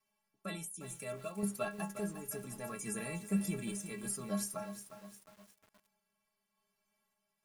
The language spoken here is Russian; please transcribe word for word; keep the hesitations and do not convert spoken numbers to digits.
Палестинское руководство отказывается признавать Израиль как еврейское государство.